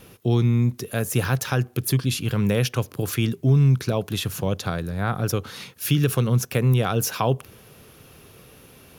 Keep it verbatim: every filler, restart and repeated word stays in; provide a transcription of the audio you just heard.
Und äh, sie hat halt bezüglich ihrem Nährstoffprofil unglaubliche Vorteile. Ja? Also viele von uns kennen ja als Haupt